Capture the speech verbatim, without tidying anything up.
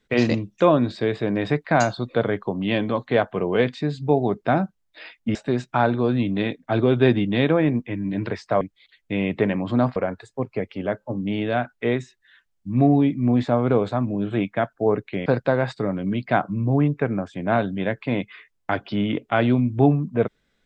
Sí. Entonces, en ese caso, te recomiendo que aproveches Bogotá y estés algo, dine- algo de dinero en, en, en restaurantes. Eh, tenemos unos restaurantes porque aquí la comida es muy, muy sabrosa, muy rica, porque es una oferta gastronómica muy internacional. Mira que aquí hay un boom de